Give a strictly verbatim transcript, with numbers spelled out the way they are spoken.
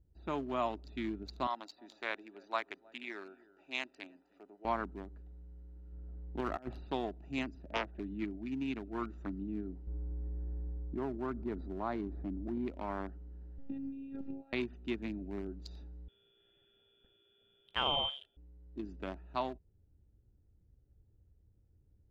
so well to the psalmist who said he was like a deer panting for the water brook. Lord, our soul pants after you. We need a word from you. Your word gives life, and we are in need of life-giving words. Oh. Is the help